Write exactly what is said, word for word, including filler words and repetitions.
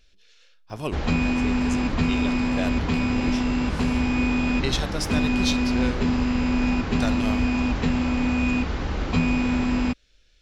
Hát valóban ezek életi termékek is. És hát aztán egy kicsit uh, utána